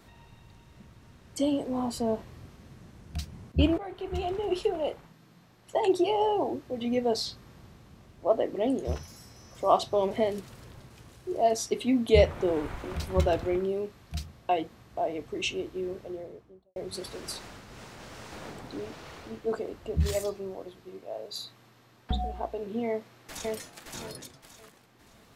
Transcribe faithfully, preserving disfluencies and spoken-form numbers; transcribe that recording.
Dang it, Lhasa. Edinburgh, give me a new unit. Thank you. What'd you give us? What'd they bring you? Crossbowmen. Yes, if you get the what I bring you, I I appreciate you and your entire existence. Do we, okay, good. We have open waters with you guys. Just gonna hop in here. Okay.